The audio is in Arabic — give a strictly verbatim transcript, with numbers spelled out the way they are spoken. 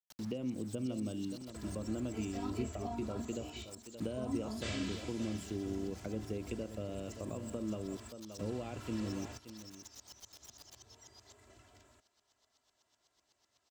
قدام قدام لما البرنامج يتعب كده وكده، ده بيأثر على البرفورمانس وحاجات زي كده. فالافضل لو هو عارف ان